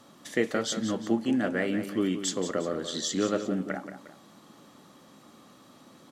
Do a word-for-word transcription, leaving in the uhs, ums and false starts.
fetes no puguin haver influït sobre la decisió de comprar.